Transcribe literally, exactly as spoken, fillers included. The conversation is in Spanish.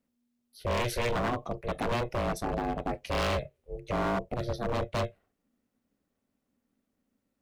Sí, sí, no, completamente. O sea, la verdad que yo precisamente